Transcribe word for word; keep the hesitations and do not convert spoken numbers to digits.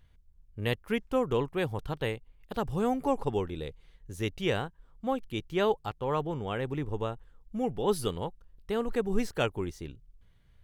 নেতৃত্বৰ দলটোৱে হঠাতে এটা ভয়ংকৰ খবৰ দিলে যেতিয়া মই কেতিয়াও আঁতৰাব নোৱাৰে বুলি ভবা মোৰ বছজনক তেওঁলোকে বহিষ্কাৰ কৰিছিল।